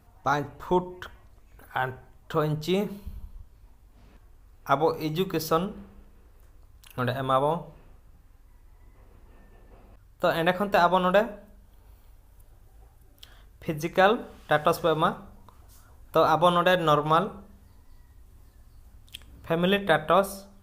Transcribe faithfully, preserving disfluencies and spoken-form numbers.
पाँच फुट आठ इंची अब एजुकेशन नोडे एमाबो तो एंडे खनते अब नोडे फिजिकल स्टेटस पे एमा तो अब नोडे नॉर्मल फैमिली स्टेटस